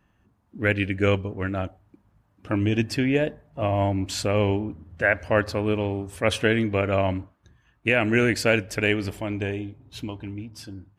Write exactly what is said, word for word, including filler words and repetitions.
ready to go, but we're not permitted to yet. Um, so that part's a little frustrating, but um, yeah, I'm really excited. Today was a fun day smoking meats and